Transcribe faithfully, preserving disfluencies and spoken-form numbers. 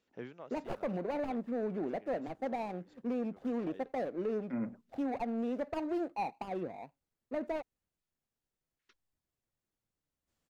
แล้วถ้าสมมติว่ารันทรูอยู่แล้วเกิดนักแสดงลืมคิวหรือสเตจลืมคิวอันนี้ก็ต้องวิ่งออกไปเหรอเราจะ